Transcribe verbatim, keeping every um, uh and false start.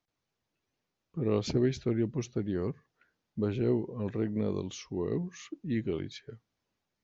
Per a la seva història posterior, vegeu el Regne dels Sueus i Galícia.